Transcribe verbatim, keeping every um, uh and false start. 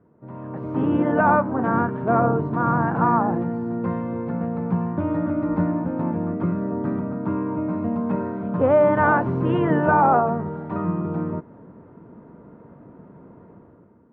I see love when I close my eyes. Yeah, and I see love.